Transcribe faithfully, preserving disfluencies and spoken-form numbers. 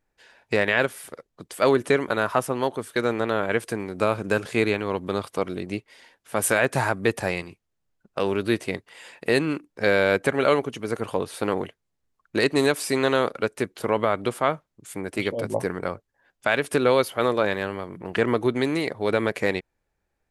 يعني عارف، كنت في اول ترم انا حصل موقف كده ان انا عرفت ان ده ده الخير يعني، وربنا اختار لي دي. فساعتها حبيتها يعني، او رضيت يعني. ان آه، الترم الاول ما كنتش بذاكر خالص في سنه اولى. لقيتني نفسي ان انا رتبت رابع الدفعه في ما النتيجه شاء بتاعت الله. الترم الاول. فعرفت اللي هو سبحان الله يعني، انا من غير مجهود مني هو ده مكاني.